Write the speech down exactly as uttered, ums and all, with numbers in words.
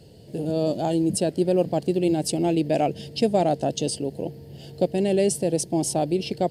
a inițiativelor Partidului Național Liberal. Ce va arăta acest lucru? Că P N L este responsabil și că